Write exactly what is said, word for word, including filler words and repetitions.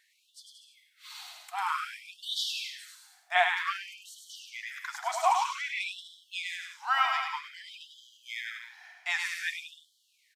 Because what's the whole meaning is really what you is